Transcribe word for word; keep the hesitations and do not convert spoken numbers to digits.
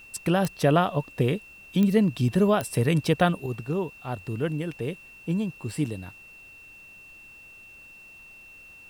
Class ᱪᱟᱞᱟᱜ ᱚᱠᱛᱮ ᱤᱧᱨᱮᱱ ᱜᱤᱫᱽᱨᱟᱹᱣᱟᱜ ᱥᱮᱨᱮᱧ ᱪᱮᱛᱟᱱ ᱩᱫᱽᱜᱟᱹᱣ ᱟᱨ ᱫᱩᱞᱟᱹᱲ ᱧᱮᱞᱛᱮ ᱤᱧᱤᱧ ᱠᱩᱥᱤ ᱞᱮᱱᱟ ᱾